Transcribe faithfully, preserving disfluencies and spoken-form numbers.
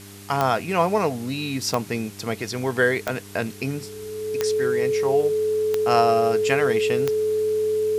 uh, you know, I want to leave something to my kids, and we're very an, an in, experiential uh, generation.